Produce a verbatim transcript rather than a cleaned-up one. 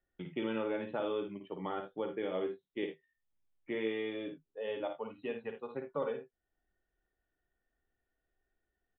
el crimen organizado es mucho más fuerte a veces que, que eh, la policía en ciertos sectores.